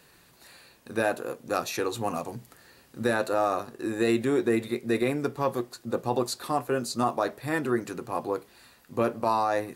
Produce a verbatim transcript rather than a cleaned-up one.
that uh, uh, Shittle's one of them. That uh, they do they they gain the public the public's confidence not by pandering to the public, but by